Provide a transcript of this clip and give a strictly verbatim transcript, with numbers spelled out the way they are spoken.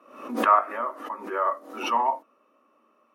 da er von der Jean